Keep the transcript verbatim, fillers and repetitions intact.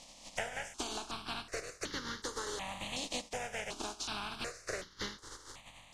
È una stella con caratteristiche molto variabili e può avere braccia larghe o strette.